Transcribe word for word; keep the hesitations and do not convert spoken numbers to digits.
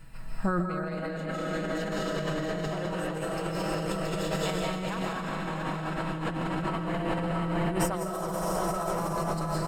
her marriage.